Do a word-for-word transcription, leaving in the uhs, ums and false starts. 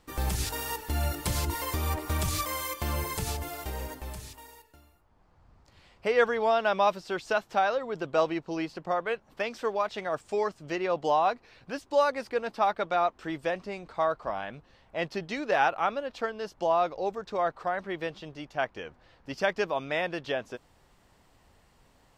Hey everyone, I'm Officer Seth Tyler with the Bellevue Police Department. Thanks for watching our fourth video blog. This blog is going to talk about preventing car crime. And to do that, I'm going to turn this blog over to our crime prevention detective, Detective Amanda Jensen.